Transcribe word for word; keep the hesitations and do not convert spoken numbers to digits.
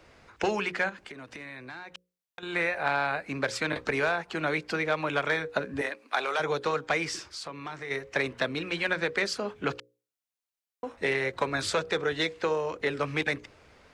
públicas que no tienen nada que darle a inversiones privadas que uno ha visto, digamos, en la red de, a lo largo de todo el país. Son más de treinta mil millones de pesos los que eh, comenzó este proyecto el dos mil veinte.